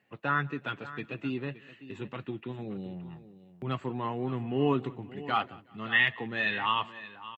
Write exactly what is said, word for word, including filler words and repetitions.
importante, tante aspettative e soprattutto un, una Formula uno molto complicata. Non è come la